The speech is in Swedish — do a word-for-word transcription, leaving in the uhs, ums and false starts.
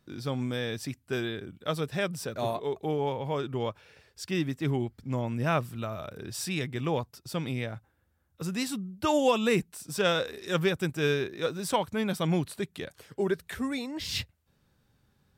som eh, sitter, alltså ett headset ja. och, och, och har då skrivit ihop någon jävla segellåt som är, alltså det är så dåligt så jag, jag vet inte, jag, det saknar ju nästan motstycke. Ordet cringe